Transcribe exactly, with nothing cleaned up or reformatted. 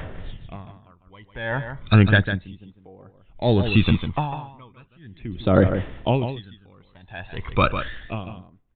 um, right there. I think that's in season four. All of season four. Oh, no, that's season two. Sorry. All of season four is fantastic. But, um,